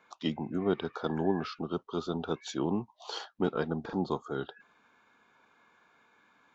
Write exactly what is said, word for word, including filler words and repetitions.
gegenüber der kanonischen Repräsentation mit einem Tensorfeld.